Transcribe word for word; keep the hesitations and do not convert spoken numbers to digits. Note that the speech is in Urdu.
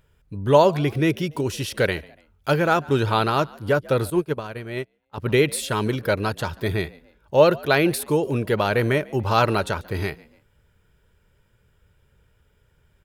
بلاگ لکھنے کی کوشش کریں اگر آپ رجحانات یا طرزوں کے بارے میں اپ ڈیٹس شامل کرنا چاہتے ہیں اور کلائنٹس کو ان کے بارے میں ابھارنا چاہتے ہیں۔